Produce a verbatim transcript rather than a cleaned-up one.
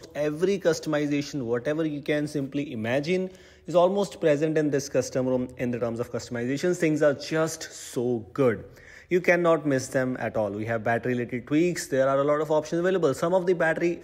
Every customization, whatever you can simply imagine, is almost present in this custom room in the terms of customizations. Things are just so good. You cannot miss them at all. We have battery related tweaks. There are a lot of options available. Some of the battery